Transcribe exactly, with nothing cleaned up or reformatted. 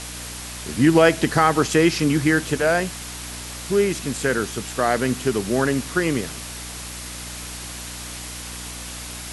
If you like the conversation you hear today, please consider subscribing to the Warning Premium.